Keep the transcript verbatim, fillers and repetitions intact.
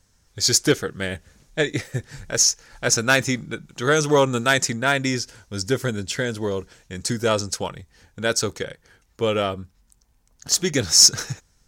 It's just different, man. That's that's a nineteen Trans World in the nineteen nineties was different than Trans World in two thousand twenty, and that's okay. But um, speaking of